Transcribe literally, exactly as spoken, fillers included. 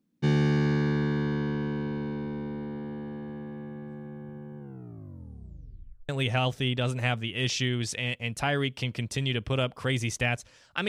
Healthy, doesn't have the issues, and, and Tyreek can continue to put up crazy stats. I mean,